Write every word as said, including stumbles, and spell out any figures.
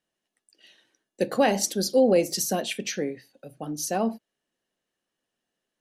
The quest was always to search for truth of oneself